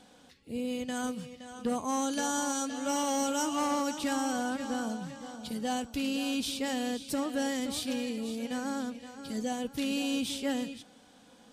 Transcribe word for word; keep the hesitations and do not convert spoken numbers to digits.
اینم دو عالم را رها کردم که در پیش تو بنشینم، که در پیش